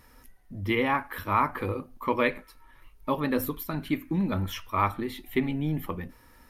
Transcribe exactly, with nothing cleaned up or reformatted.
Der Krake korrekt, auch wenn das Substantiv umgangssprachlich feminin verwendet.